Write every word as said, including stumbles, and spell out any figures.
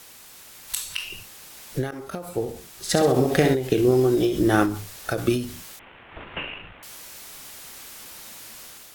Nam kafo sawa mukene kiluongo ni nam kabich.